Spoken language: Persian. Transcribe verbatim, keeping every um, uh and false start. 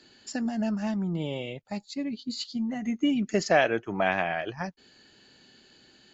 مثل منم همینه. پس چرا هیچکی ندیده این پسر رو تو محل؟